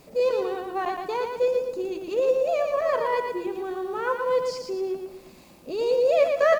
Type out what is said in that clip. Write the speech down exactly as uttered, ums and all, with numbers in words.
И мы дяденьки, и не воротим, мамочки, и никто